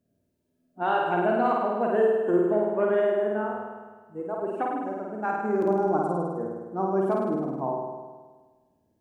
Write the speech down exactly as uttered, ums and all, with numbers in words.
à, thành ra nó không có thể tự một vấn đề để nó để nó phải sống theo cái nature của nó mà thôi, nó mới sống như phần hồn.